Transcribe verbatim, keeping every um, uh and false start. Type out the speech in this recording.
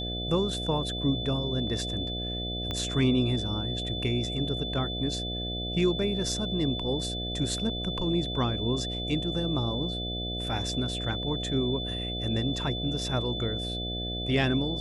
those thoughts grew dull and distant, and straining his eyes to gaze into the darkness, he obeyed a sudden impulse to slip the ponies' bridles into their mouths, fasten a strap or two, and then tighten the saddle girths. The animals